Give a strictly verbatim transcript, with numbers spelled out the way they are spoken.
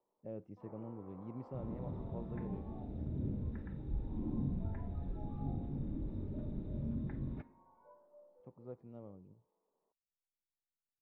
Evet, Instagram'dan da oluyor. yirmi saniye fazla geliyor. Çok güzel filmler var hocam.